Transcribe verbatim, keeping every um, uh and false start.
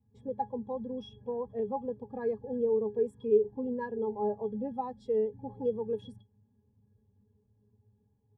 taką podróż po, w ogóle po krajach Unii Europejskiej kulinarną odbywać, kuchnie w ogóle wszystkich